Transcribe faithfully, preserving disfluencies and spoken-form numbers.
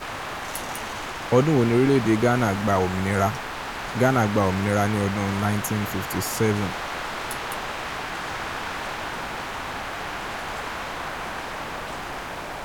Ọdún wo ni orílẹ̀-èdè Ghana gba òmìnira? Ghana gba òmìnira ní ọdún nineteen fifty-seven.